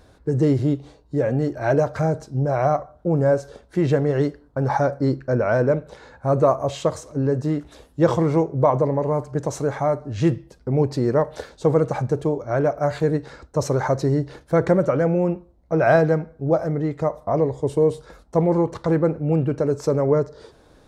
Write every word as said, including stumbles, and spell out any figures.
لديه يعني علاقات مع أناس في جميع أنحاء العالم. هذا الشخص الذي يخرج بعض المرات بتصريحات جد مثيرة، سوف نتحدث على آخر تصريحاته. فكما تعلمون العالم وأمريكا على الخصوص تمر تقريبا منذ ثلاث سنوات